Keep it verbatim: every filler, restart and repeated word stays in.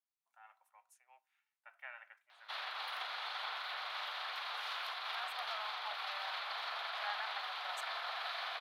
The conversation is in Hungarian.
állnak a frakciók, tehát kell neked küzdeni. Azt gondolom, hogy nem neked az